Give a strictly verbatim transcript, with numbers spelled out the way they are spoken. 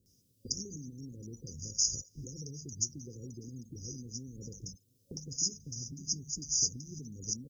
तालीम लेने वाले का वक्त है। याद रहे कि झूठी गवाही देना इंतहाई मजमून आदत है और तकलीफ का हदीस में कुछ शदीद मजम्मत